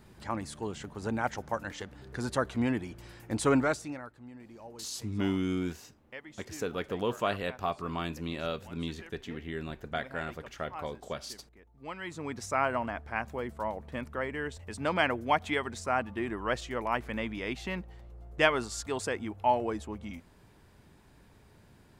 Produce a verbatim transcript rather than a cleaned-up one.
County School District was a natural partnership because it's our community. And so investing in our community always smooth. Like I said, like the lo-fi hip-hop reminds me of the music that you would hear in like the background of like a Tribe Called Quest. One reason we decided on that pathway for all tenth graders is no matter what you ever decide to do the rest of your life in aviation, that was a skill set you always will use.